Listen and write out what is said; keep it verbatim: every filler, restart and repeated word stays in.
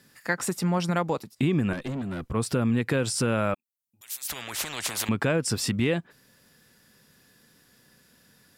как с этим можно работать. Именно, именно. Просто, мне кажется, большинство мужчин очень замыкаются в себе.